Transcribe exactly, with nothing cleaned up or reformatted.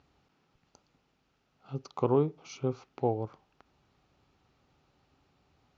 открой шеф повар